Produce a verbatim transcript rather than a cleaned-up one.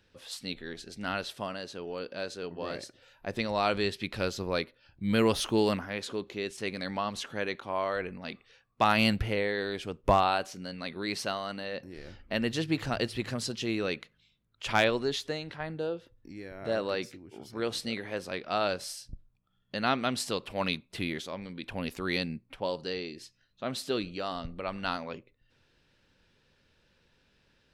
sneakers is not as fun as it was. As it was. Right. I think a lot of it is because of like middle school and high school kids taking their mom's credit card and like buying pairs with bots and then like reselling it. Yeah. And it just become it's become such a like childish thing, kind of. Yeah. That like real sneakerheads like us, and I'm I'm still twenty-two years old. I'm gonna be twenty-three in twelve days, so I'm still young, but I'm not like.